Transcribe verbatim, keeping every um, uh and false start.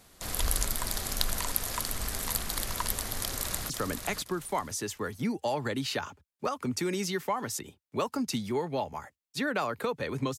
From an expert pharmacist where you already shop. Welcome to an easier pharmacy. Welcome to your Walmart. Zero dollar copay with most